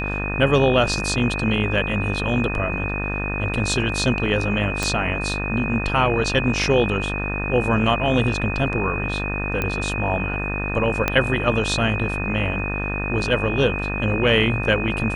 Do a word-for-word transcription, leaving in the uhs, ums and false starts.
Nevertheless, it seems to me that in his own department, and considered simply as a man of science, Newton towers head and shoulders over not only his contemporaries, that is a small matter, but over every other scientific man who has ever lived, in a way that we can